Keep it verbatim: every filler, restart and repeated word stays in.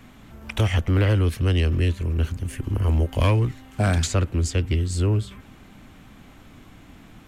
تحت من العلو ثمانية متر ونخدم في مع مقاول. آه. كسرت من سقي الزوز.